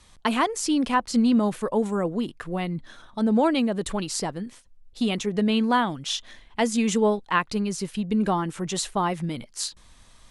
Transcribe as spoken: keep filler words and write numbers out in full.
I hadn't seen Captain Nemo for over a week when, on the morning of the twenty-seventh, he entered the main lounge, as usual, acting as if he'd been gone for just five minutes.